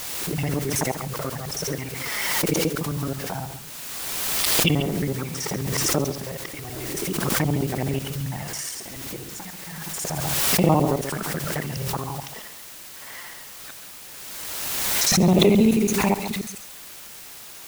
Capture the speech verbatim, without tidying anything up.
and we set up programs so that they take on more of uh, you know, reviews and dispose of it in ways people kind of are making mess and things like that. So they all work for getting involved. So now, do you need these packages?